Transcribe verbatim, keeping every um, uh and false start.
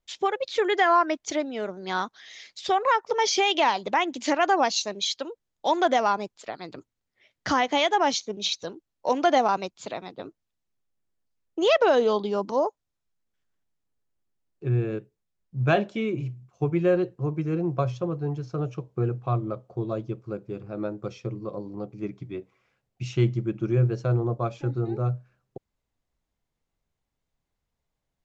Sporu bir türlü devam ettiremiyorum ya. Sonra aklıma şey geldi. Ben gitara da başlamıştım. Onu da devam ettiremedim. Kaykaya da başlamıştım. Onu da devam ettiremedim. Niye böyle oluyor bu? Ee, Belki hobiler, hobilerin başlamadan önce sana çok böyle parlak, kolay yapılabilir, hemen başarılı alınabilir gibi bir şey gibi duruyor ve sen ona Hı hı. başladığında